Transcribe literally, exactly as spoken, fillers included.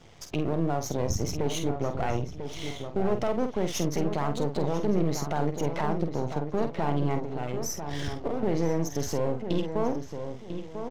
Even Nazareth, especially Block A. We will double questions in council to hold the municipality accountable for poor planning and delays. All residents deserve equal